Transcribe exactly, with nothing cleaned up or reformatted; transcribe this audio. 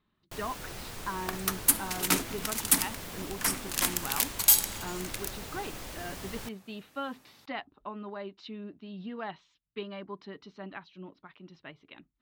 docked and um, did a bunch of tests, and all seems to have gone well, um, which is great. Uh, so this is the first step on the way to the U S being able to, to send astronauts back into space again.